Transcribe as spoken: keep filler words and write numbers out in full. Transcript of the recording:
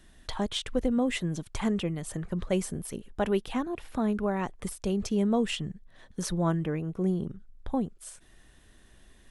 touched with emotions of tenderness and complacency, but we cannot find whereat this dainty emotion, this wandering gleam, points.